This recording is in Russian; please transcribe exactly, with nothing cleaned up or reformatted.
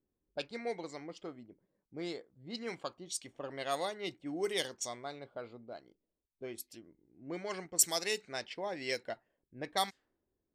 Таким образом, мы что видим? Мы видим фактически формирование теории рациональных ожиданий. То есть мы можем посмотреть на человека, на ком...